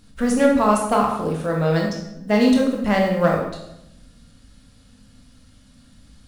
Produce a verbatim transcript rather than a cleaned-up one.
Prisoner paused thoughtfully for a moment, then he took the pen and wrote.